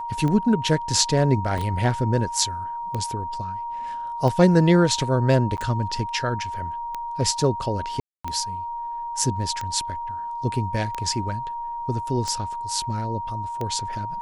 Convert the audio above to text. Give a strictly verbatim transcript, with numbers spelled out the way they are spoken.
"If you wouldn't object to standing by him half a minute, sir," was the reply, "I'll find the nearest of our men to come and take charge of him. I still call it him, you see," said Mister Inspector, looking back as he went, with a philosophical smile upon the force of habit.